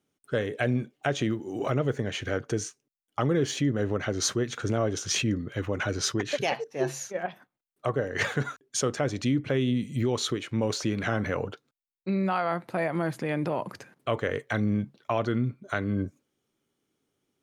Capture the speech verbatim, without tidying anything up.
Okay, and actually, another thing I should have, does I'm going to assume everyone has a Switch, because now I just assume everyone has a Switch. Yes, yes. Yeah. Okay. So, Tazzy, do you play your Switch mostly in handheld? No, I play it mostly in docked. Okay, and Arden and